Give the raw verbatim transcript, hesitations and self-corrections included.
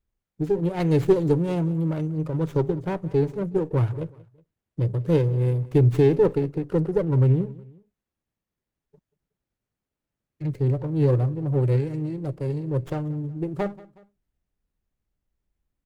Ví dụ như anh ngày xưa anh giống như em, nhưng mà anh có một số biện pháp như thế rất hiệu quả đấy, để có thể kiềm chế được cái cái cơn tức giận của mình ấy. Anh thấy nó có nhiều lắm, nhưng mà hồi đấy anh nghĩ là cái một trong biện pháp